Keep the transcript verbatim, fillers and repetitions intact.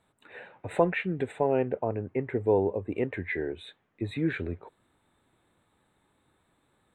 A function defined on an interval of the integers is usually called